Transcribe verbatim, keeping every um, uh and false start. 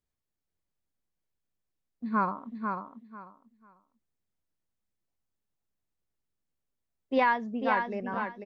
हाँ हाँ हाँ हाँ। प्याज भी काट प्याज भी लेना। काट ले।